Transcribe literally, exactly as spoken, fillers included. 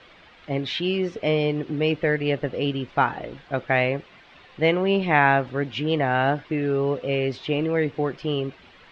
and she's in May thirtieth of eighty-five, okay? Then we have Regina, who is January fourteenth